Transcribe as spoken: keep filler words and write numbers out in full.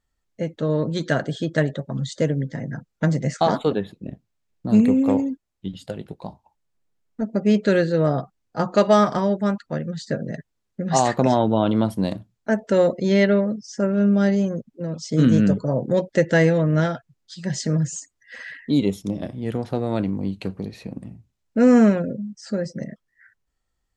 えっと、ギターで弾いたりとかもしてるみたいな感じですあ、か？そうですね。え何曲かをえ。したりとか。なんかビートルズは赤版、青版とかありましたよね。ありましあ、たっけ？赤版、青版ありますね。あと、イエローサブマリンの う シーディー んうん。とかを持ってたような気がします。いいですね。イエローサブマリンもいい曲ですよね。うん、そうですね。